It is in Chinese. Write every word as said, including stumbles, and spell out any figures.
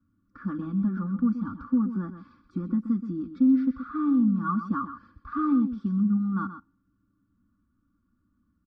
可怜的绒布小兔子觉得自己真是太渺小、太平庸了。